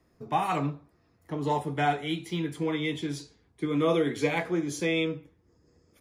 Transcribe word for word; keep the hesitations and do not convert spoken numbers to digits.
The bottom comes off about eighteen to twenty inches to another exactly the same